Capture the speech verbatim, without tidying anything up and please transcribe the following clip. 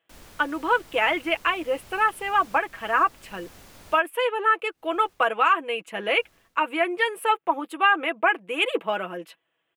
अनुभव कयल जे आइ रेस्तरां सेवा बड़ खराब छल। परसैवला के कोनो परवाह नहि छलैक आ व्यंजन सब पहुँचबा में बड़ देरी भऽ रहल छल।